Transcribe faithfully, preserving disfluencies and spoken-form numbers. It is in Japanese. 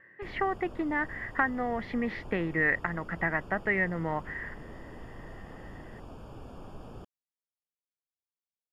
対照的な反応を示しているあの方々というのも